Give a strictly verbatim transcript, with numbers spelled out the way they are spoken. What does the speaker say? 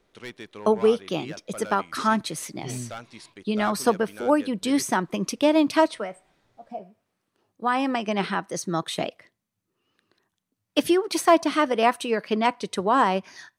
awakened. It's about consciousness. You know, so before you do something, to get in touch with, okay, why am I going to have this milkshake? If you decide to have it after you're connected to why,